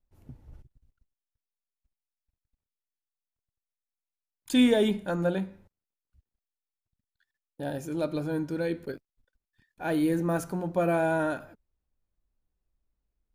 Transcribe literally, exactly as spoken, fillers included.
Sí, ahí, ándale. Ya, esa es la Plaza Ventura y pues ahí es más como para...